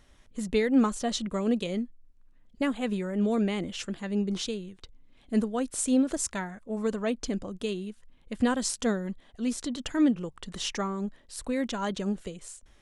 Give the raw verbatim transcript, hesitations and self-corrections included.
His beard and mustache had grown again, now heavier and more mannish from having been shaved, and the white seam of a scar over the right temple gave, if not a stern, at least a determined look to the strong, square-jawed young face.